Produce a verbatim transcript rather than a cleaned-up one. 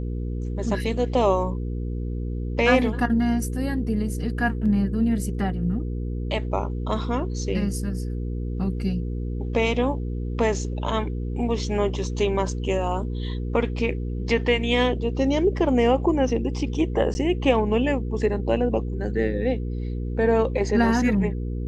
Me están Uf. pidiendo todo, Ah, el pero, carnet estudiantil es el carnet universitario, ¿no? epa, ajá, sí, Eso es. Ok. pero, pues, am, uy, no, yo estoy más quedada, porque yo tenía, yo tenía mi carnet de vacunación de chiquita, así de que a uno le pusieron todas las vacunas de bebé, pero ese no Claro. sirve.